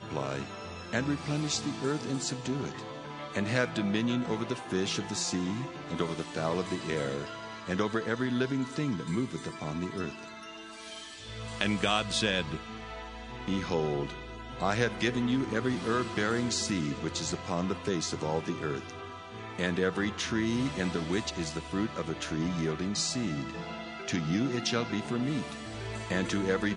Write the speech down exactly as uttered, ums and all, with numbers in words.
multiply, and replenish the earth and subdue it, and have dominion over the fish of the sea, and over the fowl of the air, and over every living thing that moveth upon the earth. And God said, Behold, I have given you every herb-bearing seed which is upon the face of all the earth, and every tree in the which is the fruit of a tree yielding seed. To you it shall be for meat, and to every